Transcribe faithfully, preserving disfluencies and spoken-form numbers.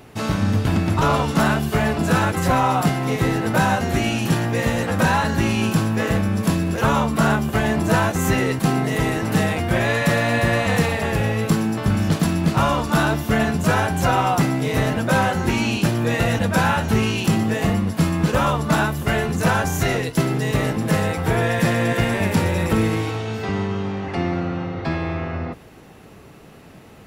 All my friends are talking about leaving, about leaving, but all my friends are sitting in their graves. All my friends are talking about leaving, about leaving, but all my friends are sitting in their graves.